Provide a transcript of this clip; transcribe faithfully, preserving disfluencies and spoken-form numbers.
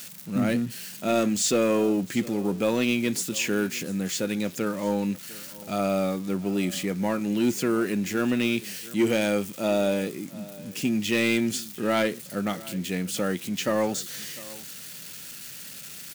right? Mm-hmm. Um, so people are rebelling against the church, and they're setting up their own uh, their beliefs. You have Martin Luther in Germany. You have uh, King James, right? Or not King James, sorry, King Charles.